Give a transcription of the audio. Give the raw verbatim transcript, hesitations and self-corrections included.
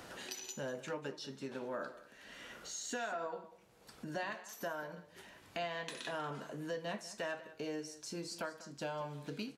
The drill bit should do the work. So that's done, and um, the next step is to start to dome the beef